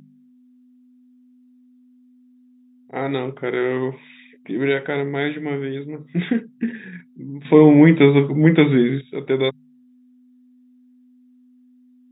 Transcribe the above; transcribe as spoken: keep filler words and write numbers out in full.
Ah, não, cara, eu quebrei a cara mais de uma vez, mano. Foram muitas, muitas vezes, até dar.